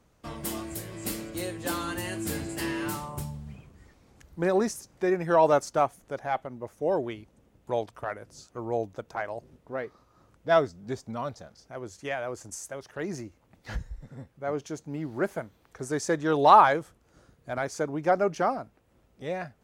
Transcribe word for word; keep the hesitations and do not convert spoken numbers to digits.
Give John answers now. I mean, at least they didn't hear all that stuff that happened before we rolled credits or rolled the title. Right. That was just nonsense. That was, yeah, that was that was crazy. That was just me riffing because they said you're live, and I said we got no John. Yeah.